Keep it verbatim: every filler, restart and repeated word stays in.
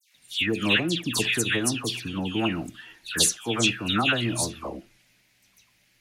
Jednoręki potwierdzająco kiwnął dłonią, lecz słowem się nadal nie ozwał.